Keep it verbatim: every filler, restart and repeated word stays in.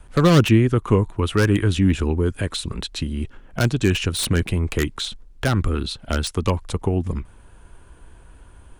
Haraji, the cook, was ready as usual with excellent tea and a dish of smoking cakes, dampers, as the doctor called them.